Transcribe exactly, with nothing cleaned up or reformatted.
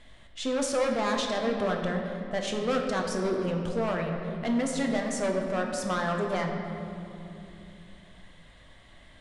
She was so dashed at her blunder that she looked absolutely imploring, and Mister Dennis Oglethorpe smiled again.